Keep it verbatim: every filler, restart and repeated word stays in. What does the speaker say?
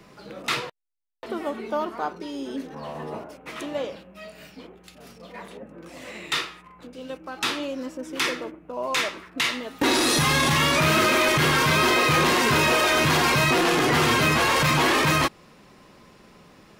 Tuh dokter papi. Dile. Dile papi, necesito doctor. No me